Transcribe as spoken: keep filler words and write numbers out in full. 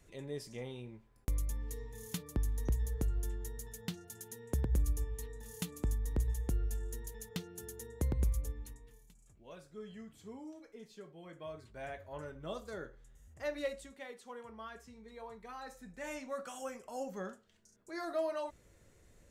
In this game, what's good, YouTube? It's your boy Bugs back on another N B A two K twenty-one My Team video. And guys, today we're going over, we are going over